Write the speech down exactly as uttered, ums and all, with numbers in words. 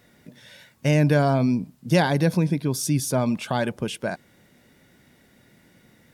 And um, yeah, I definitely think you'll see some try to push back.